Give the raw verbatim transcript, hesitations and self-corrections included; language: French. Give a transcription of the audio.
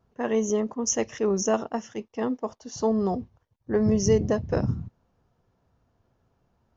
parisien consacré aux arts africains porte son nom, le musée Dapper.